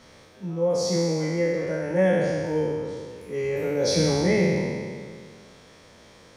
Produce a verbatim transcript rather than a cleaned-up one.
no ha sido un movimiento tan enérgico eh, en relación a UNESCO.